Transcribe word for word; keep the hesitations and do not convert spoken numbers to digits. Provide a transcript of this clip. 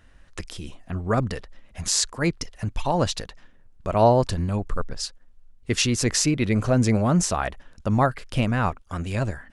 the key and rubbed it and scraped it and polished it, but all to no purpose. If she succeeded in cleansing one side, the mark came out on the other.